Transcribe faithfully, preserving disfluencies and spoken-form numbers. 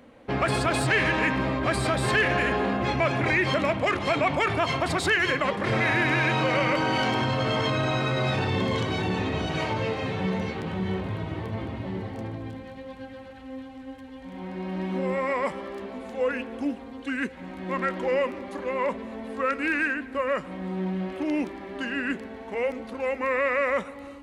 Assassini! Assassini! Ma aprite la porta, la porta! Assassini, ma aprite! Ah, voi tutti a me contro venite! Tutti contro me!